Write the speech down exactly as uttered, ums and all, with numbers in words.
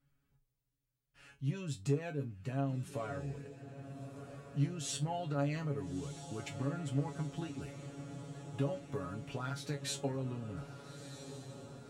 Use dead and down firewood. Use small diameter wood, which burns more completely. Don't burn plastics or aluminum.